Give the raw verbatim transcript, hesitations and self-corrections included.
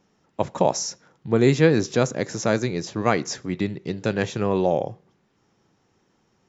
of course Malaysia is just exercising its rights within international law